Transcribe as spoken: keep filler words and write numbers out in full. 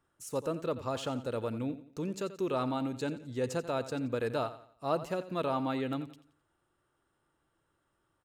ಸ್ವತಂತ್ರ ಭಾಷಾಂತರವನ್ನು ತುಂಚತ್ತು ರಾಮಾನುಜನ್ ಎಝುತಾಚನ್ ಬರೆದ ಆಧ್ಯಾತ್ಮ ರಾಮಾಯಣಂ